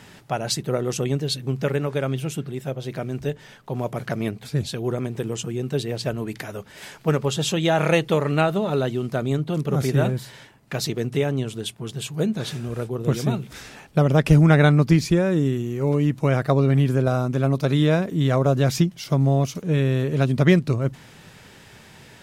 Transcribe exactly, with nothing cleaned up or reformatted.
para situar a los oyentes en un terreno que ahora mismo se utiliza básicamente como aparcamiento. Sí. Seguramente los oyentes ya se han ubicado. Bueno, pues eso ya ha retornado al ayuntamiento en propiedad casi veinte años después de su venta, si no recuerdo pues yo sí. mal. La verdad que es una gran noticia y hoy pues acabo de venir de la, de la notaría y ahora ya sí somos eh, el ayuntamiento.